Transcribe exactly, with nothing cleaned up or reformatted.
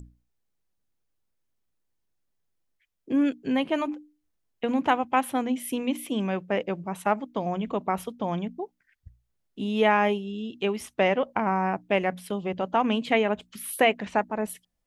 Hum, nem que eu não, eu não tava passando em cima e cima. Eu, pe- eu passava o tônico, eu passo o tônico, e aí eu espero a pele absorver totalmente, aí ela, tipo, seca, sabe? Parece.